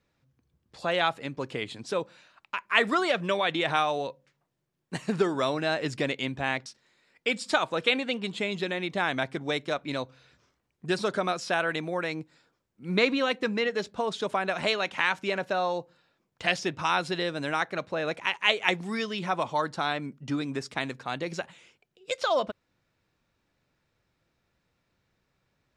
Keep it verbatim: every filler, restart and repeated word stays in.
playoff implications. So I, I really have no idea how the Rona is going to impact. It's tough. Like, anything can change at any time. I could wake up, you know, this will come out Saturday morning. Maybe like the minute this post, you'll find out, hey, like half the N F L tested positive and they're not going to play. Like, I, I, I really have a hard time doing this kind of content because it's all up.